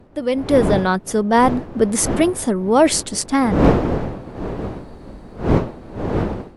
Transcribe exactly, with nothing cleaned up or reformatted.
The winters are not so bad, but the springs are worse to stand.